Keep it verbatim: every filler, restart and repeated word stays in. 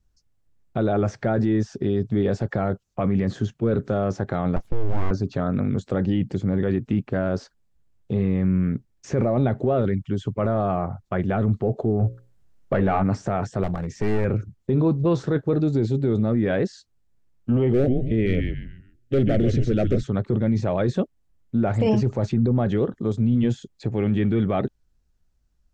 a, la- a las calles, eh, veías a cada familia en sus puertas, sacaban las fogas, echaban unos traguitos, unas galletitas, em, cerraban la cuadra incluso para bailar un poco, bailaban hasta, hasta el amanecer. Tengo dos recuerdos de esos de dos navidades. Luego, eh, del barrio se fue la persona que organizaba eso, la gente se Sí. fue haciendo mayor, los niños se fueron yendo del barrio